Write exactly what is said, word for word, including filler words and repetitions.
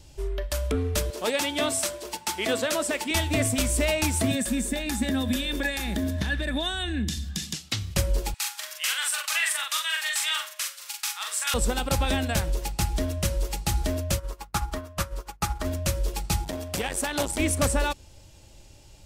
Oigan, niños, y nos vemos aquí el dieciséis, dieciséis de noviembre. Albert One. Y una sorpresa, pongan atención. Vamos con la propaganda. Ya están los discos a la...